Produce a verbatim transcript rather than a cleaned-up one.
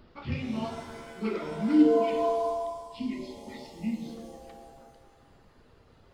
I came up with a new way to express music.